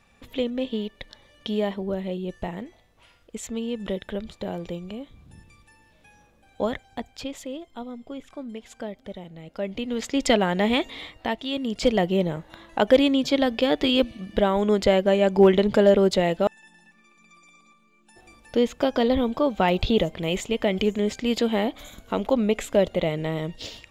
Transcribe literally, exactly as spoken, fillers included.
Flame में heat किया हुआ है ये पैन, इसमें ये ब्रेड क्रम्स डाल देंगे और अच्छे से अब हमको इसको मिक्स करते रहना है, कंटिन्यूसली चलाना है ताकि ये नीचे लगे ना। अगर ये नीचे लग गया तो ये ब्राउन हो जाएगा या गोल्डन कलर हो जाएगा, तो इसका कलर हमको वाइट ही रखना है, इसलिए कंटिन्यूसली जो है हमको मिक्स करते रहना है।